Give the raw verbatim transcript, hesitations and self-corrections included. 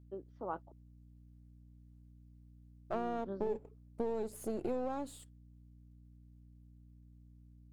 sei lá. Ah, pois sim, eu acho